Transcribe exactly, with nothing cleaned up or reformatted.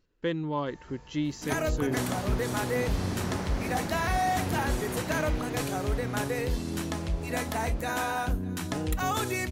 Ben White with G six soon.